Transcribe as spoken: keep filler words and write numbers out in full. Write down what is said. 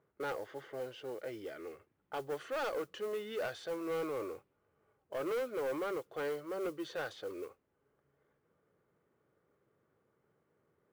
na ofoforo nso ayi ano abofra otumi yi asem no ano no ono na o ma no kwan ma no bisa asem no